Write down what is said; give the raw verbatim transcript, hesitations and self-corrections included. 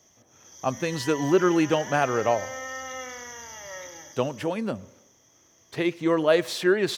on things that literally don't matter at all. Don't join them. Take your life seriously.